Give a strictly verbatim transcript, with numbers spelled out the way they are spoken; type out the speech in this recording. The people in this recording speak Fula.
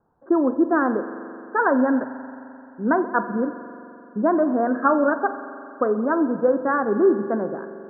kewu hitaande kala ñande nayi avril ñande heen hawrata koye ñalngu jeytaare leydi Sénégal